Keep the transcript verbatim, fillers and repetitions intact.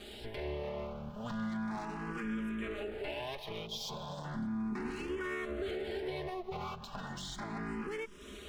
live in a water sun. We live in a water sun.